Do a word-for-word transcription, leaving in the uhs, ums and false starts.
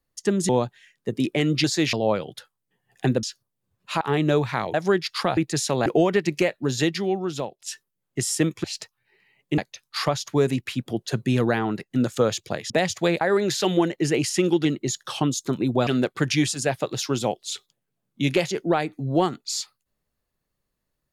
systems that the end user is loyaled. And the I know how leverage trust to select in order to get residual results is simplest. In fact, trustworthy people to be around in the first place. Best way hiring someone is a singleton is constantly well and that produces effortless results. You get it right once.